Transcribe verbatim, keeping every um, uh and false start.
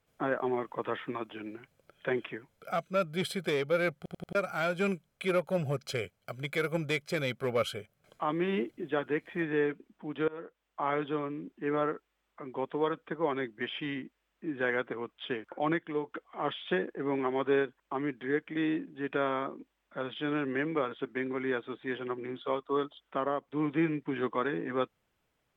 আমার কথা শোনার জন্য। Thank you. আপনার দৃষ্টিতে এবারে পূজার আয়োজন কিরকম হচ্ছে, আপনি কিরকম দেখছেন এই প্রবাসে? আমি যা দেখছি যে পূজার আয়োজন এবার গতবারের থেকে অনেক বেশি জায়গাতে হচ্ছে, অনেক লোক আসছে এবং আমাদের আমি ডিরেক্টলি যেটা অ্যাসোসিয়েশনের member Bengali association of new south Wales, তারা দুদিন পুজো করে। এবার